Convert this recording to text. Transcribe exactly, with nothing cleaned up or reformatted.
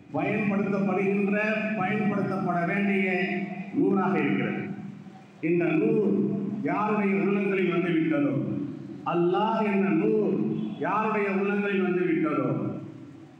பயன்படுத்தப்படுகின்ற பயன்படுத்தப்பட வேண்டிய நூறாக இருக்கிறது. இந்த நூர் யாருடைய உள்ளங்களில் வந்துவிட்டதோ, அல்லாஹ் என்ற நூர் யாருடைய உள்ளங்களில் வந்துவிட்டதோ,